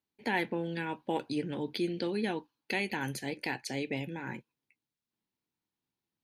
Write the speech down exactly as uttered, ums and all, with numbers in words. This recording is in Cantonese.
喺大埔滘博賢路見到有雞蛋仔格仔餅賣